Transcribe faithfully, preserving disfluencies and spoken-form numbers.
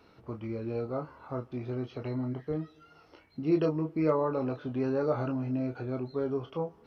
को दिया जाएगा हर तीसरे छठे मंथ पे। जी डब्ल्यू पी अवार्ड अलग से दिया जाएगा हर महीने एक हज़ार रुपये दोस्तों।